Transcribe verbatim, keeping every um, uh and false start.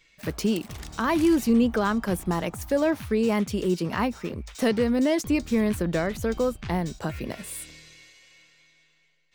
fatigue. I use Unique Glam Cosmetics Filler-Free Anti-Aging Eye Cream to diminish the appearance of dark circles and puffiness.